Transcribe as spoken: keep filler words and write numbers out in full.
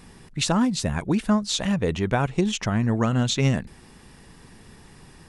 Besides that, we felt savage about his trying to run us in.